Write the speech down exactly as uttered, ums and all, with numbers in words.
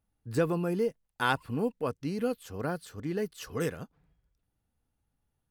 जब मैले आफ्नो पति र छोराछोरीलाई छोडेर